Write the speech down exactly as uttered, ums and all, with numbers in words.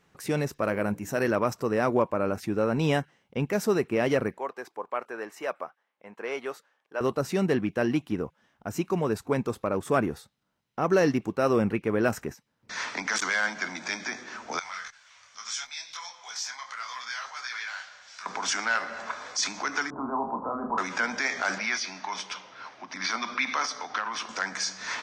acciones para garantizar el abasto de agua para la ciudadanía en caso de que haya recortes por parte del CIAPA, entre ellos la dotación del vital líquido, así como descuentos para usuarios. Habla el diputado Enrique Velázquez. En caso de vea intermitente o de mala dotacionamiento, o el sistema operador de agua deberá proporcionar cincuenta litros de agua potable por habitante al día sin costo, utilizando pipas o carros o tanques.